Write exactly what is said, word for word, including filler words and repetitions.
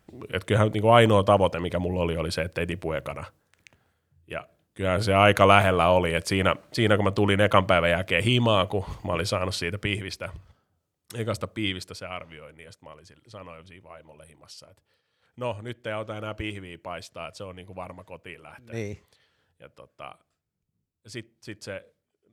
että kyllähän niin kuin ainoa tavoite, mikä mulla oli, oli se, että ei tipu ekana. Ja kyllähän se aika lähellä oli, että siinä, siinä kun mä tulin ekan päivän jälkeen himaa, kun mä olin saanut siitä piihvistä, ekasta piivistä se arvioinnin, ja sitten mä olin, sanoin siinä vaimolle himassa, että no nyt ei auta enää pihviä paistaa, että se on niin kuin varma kotiin lähteä. Niin. Ja tota, sitten sit se